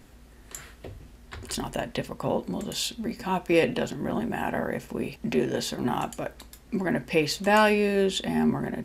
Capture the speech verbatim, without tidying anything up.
It's not that difficult. We'll just recopy it. It doesn't really matter if we do this or not, but we're going to paste values and we're going to